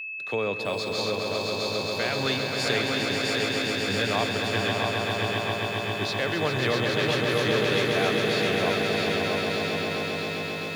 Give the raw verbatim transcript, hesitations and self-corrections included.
Coyle tells us family, safety, and then opportunity. Because everyone in the organization feels they have the same opportunity.